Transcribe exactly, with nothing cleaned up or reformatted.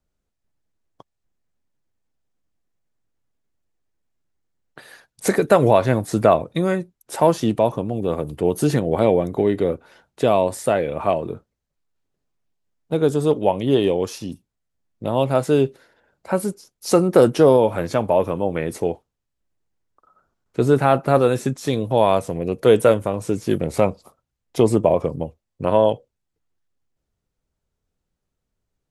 这个，但我好像知道，因为抄袭宝可梦的很多，之前我还有玩过一个叫赛尔号的，那个就是网页游戏，然后它是它是真的就很像宝可梦，没错，就是它它的那些进化啊什么的对战方式基本上就是宝可梦，然后